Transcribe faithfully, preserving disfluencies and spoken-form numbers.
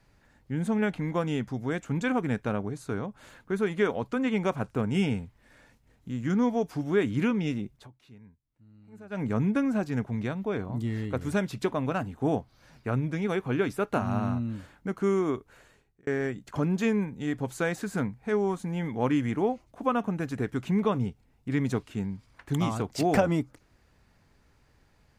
윤석열, 김건희 부부의 존재를 확인했다라고 했어요. 그래서 이게 어떤 얘기인가 봤더니 이 윤 후보 부부의 이름이 적힌 행사장 연등 사진을 공개한 거예요. 예, 예. 그러니까 두 사람이 직접 간 건 아니고 연등이 거의 걸려 있었다. 음. 근데 그 에, 건진 이 법사의 스승 해우 스님 머리 위로 코바나 콘텐츠 대표 김건희 이름이 적힌 등이 아, 있었고. 직함이